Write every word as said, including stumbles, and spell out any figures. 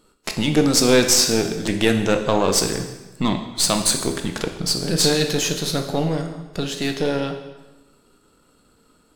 Книга называется «Легенда о Лазаре». Ну, сам цикл книг так называется. Это, это что-то знакомое? Подожди, это...